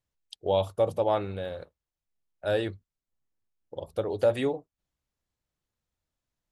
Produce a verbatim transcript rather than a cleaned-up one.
واختار طبعا آه، ايوه، واختار اوتافيو.